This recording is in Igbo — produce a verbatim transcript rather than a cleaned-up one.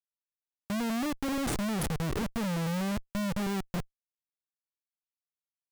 Mmemme ekeresimesi bụ oke mmemme ndị ụka.